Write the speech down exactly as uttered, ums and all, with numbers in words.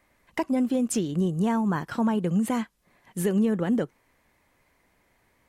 Các nhân viên chỉ nhìn nhau mà không ai đứng ra, dường như đoán được.